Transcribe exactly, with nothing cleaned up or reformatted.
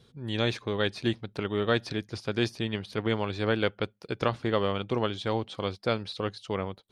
nii Naiskodukaitse liikmetele kui ka kaitseliitlastele ja teistele inimestele võimalusi ja väljaõpet, et rahva igapäevane turvalisus ja ohutusalased teadmised oleksid suuremad.